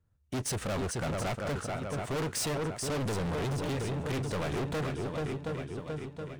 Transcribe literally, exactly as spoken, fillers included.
и цифровых контрактах, форексе, фондовом рынке, криптовалютах.